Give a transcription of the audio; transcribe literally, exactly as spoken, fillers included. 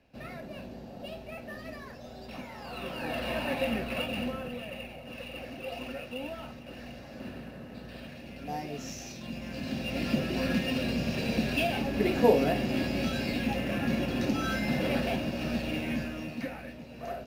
Nice. Yeah. Pretty cool, right?